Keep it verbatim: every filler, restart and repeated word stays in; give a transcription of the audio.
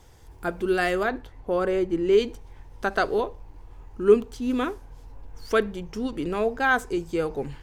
Abdoulaye Wade horejo leydi Tataɓo lomtima fodde duuɓi nogas e jeegom